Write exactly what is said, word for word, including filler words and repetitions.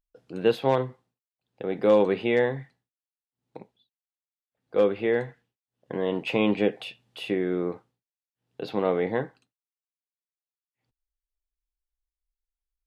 this one, then we go over here, oops, go over here, and then change it to this one over here.